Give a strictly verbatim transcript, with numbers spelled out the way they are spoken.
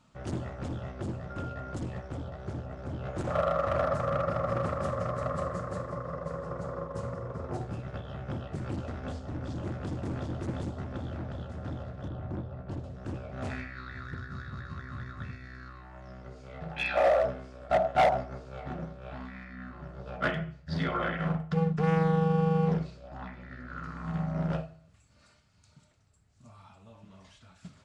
Oh, I love low stuff.